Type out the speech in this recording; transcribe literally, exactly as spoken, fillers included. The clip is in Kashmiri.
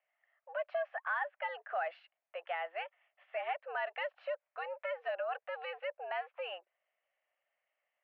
بہٕ چھُس آزکل خۄش تِکیازِ صحت مرکز چھُ کُنہِ تہِ ضروٗرتہٕ وِزِ نزدیٖک۔